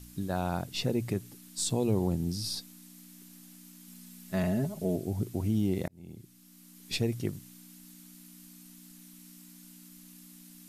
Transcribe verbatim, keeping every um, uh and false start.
لشركة SolarWinds آه وهي يعني شركة